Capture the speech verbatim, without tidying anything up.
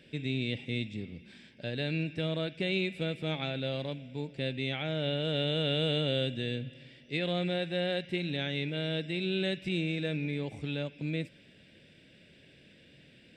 ذي حجر ألم تر كيف فعل ربك بعاد إرم ذات العماد التي لم يخلق مثل